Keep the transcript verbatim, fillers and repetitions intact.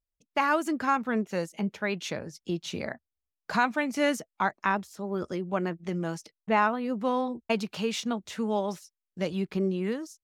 thousand conferences and trade shows each year. Conferences are absolutely one of the most valuable educational tools that you can use